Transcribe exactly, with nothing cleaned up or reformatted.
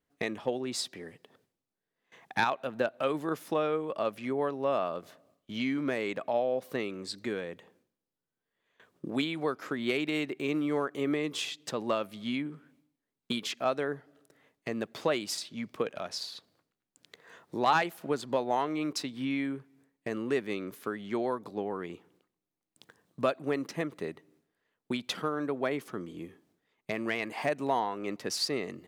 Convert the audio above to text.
and Holy Spirit. Out of the overflow of your love, you made all things good. We were created in your image to love you, each other, and the place you put us. Life was belonging to you and living for your glory. But when tempted, we turned away from you and ran headlong into sin